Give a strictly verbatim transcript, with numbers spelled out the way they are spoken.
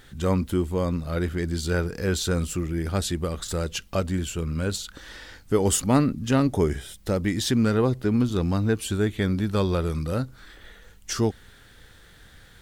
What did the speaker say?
Can Tufan, Arif Edizer, Ersen Surri, Hasibe Aksaç, Adil Sönmez ve Osman Cankoy. Tabii isimlere baktığımız zaman hepsi de kendi dallarında çok